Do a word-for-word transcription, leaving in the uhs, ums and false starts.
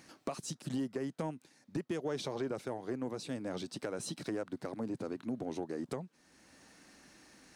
particulier. Gaëtan Desperrois est chargé d'affaires en rénovation énergétique à la S I C Réhab de Carmont. Il est avec nous. Bonjour Gaëtan.